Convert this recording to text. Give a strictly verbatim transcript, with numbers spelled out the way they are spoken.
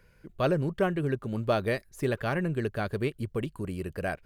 பல நூற்றாண்டுகளுக்கு முன்பாக சில காரணங்களுக்காகவே இப்படி கூறியிருக்கிறார்.